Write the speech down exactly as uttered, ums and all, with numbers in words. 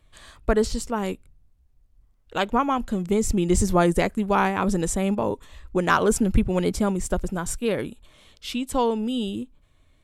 But it's just like, like my mom convinced me, this is why exactly why I was in the same boat with not listening to people when they tell me stuff is not scary. She told me